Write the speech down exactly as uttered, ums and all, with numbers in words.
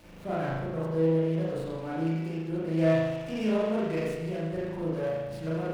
faanaan ku noqday dhalinyarada Soomaaliyeed ee doonaya inay horumar gaarsiiyaan dalkooda isla